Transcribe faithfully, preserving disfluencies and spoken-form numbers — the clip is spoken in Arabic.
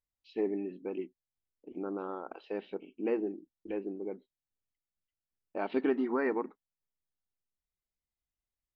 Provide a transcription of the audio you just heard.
بس هي بالنسبة لي إن أنا أسافر لازم، لازم بجد. يعني على فكرة دي هواية برضه.